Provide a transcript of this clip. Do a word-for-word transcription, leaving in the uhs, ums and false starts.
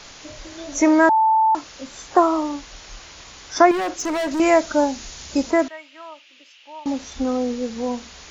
Темнота устала, шает человека, и ты даешь беспомощного его.